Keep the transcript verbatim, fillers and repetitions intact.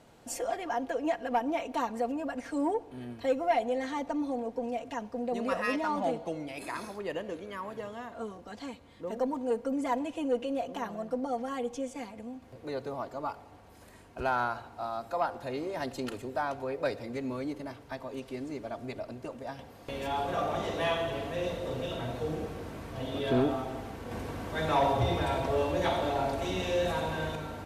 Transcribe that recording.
Sữa thì bạn tự nhận là bạn nhạy cảm giống như bạn Khứu. ừ. Thấy có vẻ như là hai tâm hồn cùng nhạy cảm, cùng đồng điệu với nhau. Nhưng mà hai tâm hồn thì... cùng nhạy cảm không bao giờ đến được với nhau hết trơn á. Ừ, có thể. Đúng. Phải có một người cứng rắn thì khi người kia nhạy cảm còn có bờ vai để chia sẻ, đúng không? Bây giờ tôi hỏi các bạn là uh, các bạn thấy hành trình của chúng ta với bảy thành viên mới như thế nào? Ai có ý kiến gì và đặc biệt là ấn tượng với ai? Thì uh, cái đội tuyển Việt Nam thì em thấy ấn tượng nhất là bạn Khứu. Tại vì uh, ban đầu khi mà vừa mới gặp uh, cái anh